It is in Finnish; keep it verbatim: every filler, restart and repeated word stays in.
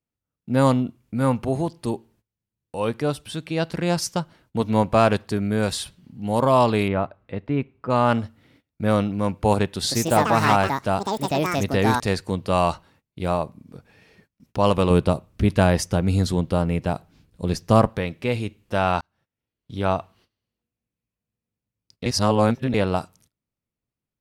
me on, me on puhuttu oikeuspsykiatriasta, mutta me on päädytty myös moraaliin ja etiikkaan. Me on, me on pohdittu sitä, sitä vähän, että miten yhteiskuntaa, miten yhteiskuntaa ja palveluita pitäisi tai mihin suuntaan niitä olisi tarpeen kehittää. Ja itse aloin vielä